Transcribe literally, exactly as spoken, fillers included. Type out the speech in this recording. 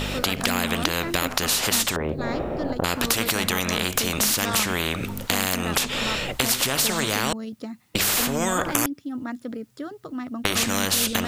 deep dive into Baptist history, uh, particularly during the eighteenth century, and it's just a reality for foundationalists and